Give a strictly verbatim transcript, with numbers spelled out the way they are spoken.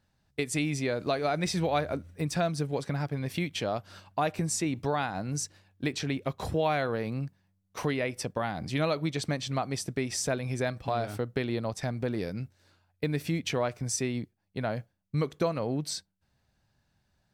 it's easier. Like, and this is what I, in terms of what's going to happen in the future, I can see brands literally acquiring creator brands. You know, like we just mentioned about Mister Beast selling his empire yeah. for a billion or ten billion. In the future, I can see, you know, McDonald's